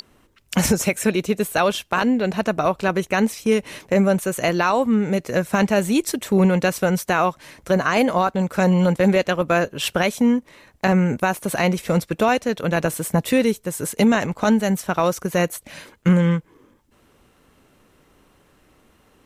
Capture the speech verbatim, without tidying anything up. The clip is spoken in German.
Also Sexualität ist sau spannend und hat aber auch, glaube ich, ganz viel, wenn wir uns das erlauben, mit äh, Fantasie zu tun und dass wir uns da auch drin einordnen können. Und wenn wir darüber sprechen, ähm, was das eigentlich für uns bedeutet, oder das ist natürlich, das ist immer im Konsens vorausgesetzt, mh,